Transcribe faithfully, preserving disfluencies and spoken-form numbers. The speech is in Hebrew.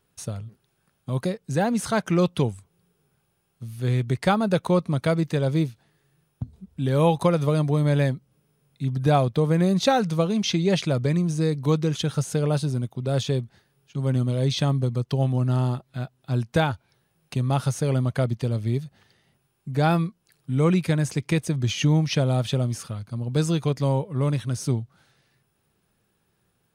סל. אוקיי? זה היה משחק לא טוב. ובכמה דקות מכבי תל אביב, לאור כל הדברים הברורים האלה, איבדה אותו, ונענשה על דברים שיש לה, בין אם זה גודל שחסר לה, שזה נקודה ששוב אני אומר, אי שם בטרום עונה עלתה, כמה חסר למכבי תל אביב, גם לא להיכנס לקצב בשום שלב של המשחק. גם הרבה זריקות לא, לא נכנסו.